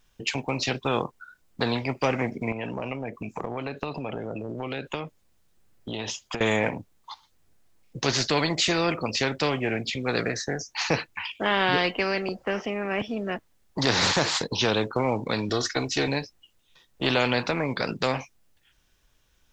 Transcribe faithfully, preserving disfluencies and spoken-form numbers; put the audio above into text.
hecho un concierto de Linkin Park, mi, mi hermano me compró boletos, me regaló el boleto y este, pues estuvo bien chido el concierto, lloré un chingo de veces. Yo- Ay, qué bonito, sí me imagino. Lloré, lloré como en dos canciones y la neta me encantó.